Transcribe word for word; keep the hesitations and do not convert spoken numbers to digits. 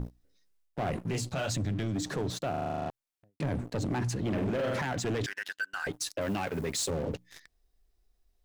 right, this person can do this cool stuff. You know, it doesn't matter. You know, they're a character, literally, they're just a knight. They're a knight with a big sword.